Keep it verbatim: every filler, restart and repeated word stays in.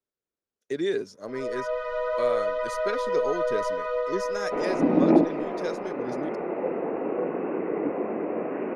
It is. I mean, it's uh, especially the Old Testament. It's not as much in the New Testament, but it's New